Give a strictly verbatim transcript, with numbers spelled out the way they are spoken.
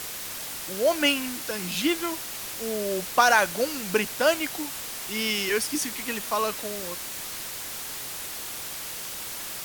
o Homem Intangível, o Paragon Britânico, e eu esqueci o que, que ele fala com...